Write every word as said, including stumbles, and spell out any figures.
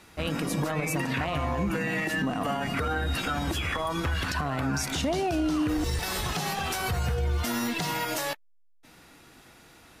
bank as well as a man. Well, times change.